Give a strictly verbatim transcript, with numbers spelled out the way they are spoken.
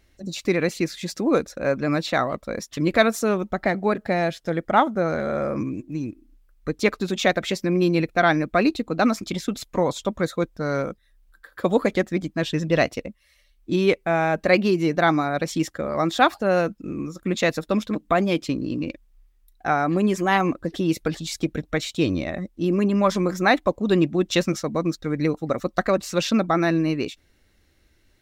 Эти четыре России существуют для начала. То есть, мне кажется, вот такая горькая, что ли, правда. Те, кто изучает общественное мнение, электоральную политику, да, нас интересует спрос, что происходит, кого хотят видеть наши избиратели. И э, трагедия, драма российского ландшафта заключается в том, что мы понятия не имеем. Э, мы не знаем, какие есть политические предпочтения, и мы не можем их знать, покуда не будет честных, свободных, справедливых выборов. Вот такая вот совершенно банальная вещь.